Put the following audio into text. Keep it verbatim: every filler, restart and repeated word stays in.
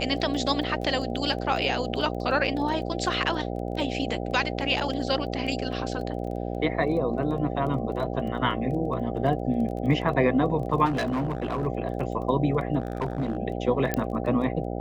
ان انت مش ضامن حتى لو ادولك رأي او ادولك قرار ان هو هيكون صح او هيفيدك بعد التريقة والهزار والتهريج اللي حصل ده. دي حقيقة، وده اللي انا فعلا بدأت ان انا اعمله. وانا بدأت م- مش هتجنبهم طبعا، لان هم في الاول وفي الاخر صحابي، واحنا بحكم الشغل احنا في مكان واحد.